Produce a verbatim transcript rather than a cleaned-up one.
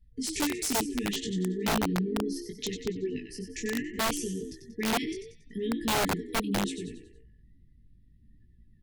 The striped sea crashed on a ring of enormous ejected rocks of trap basalt, granite, and uncolored igneous rock.